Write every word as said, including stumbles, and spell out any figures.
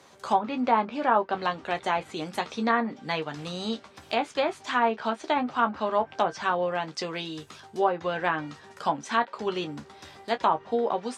ของดินแดนที่เรากำลังกระจายเสียงจากที่นั่นในวันนี้ เอส บี เอส ไทยขอแสดงความเคารพต่อชาววรัญจุรีวอยเวอรังของชาติคูลินและต่อผู้อาวุ